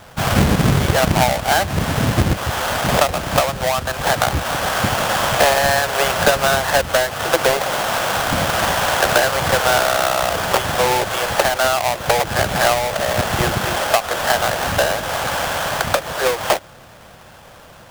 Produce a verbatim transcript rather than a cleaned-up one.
E M O S seven seven one antenna. And we're gonna head back to the base. And then we're gonna remove the antenna on both handheld and use the stock antenna instead.